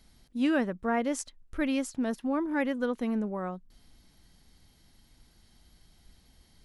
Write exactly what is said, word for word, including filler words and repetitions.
You are the brightest, prettiest, most warm-hearted little thing in the world.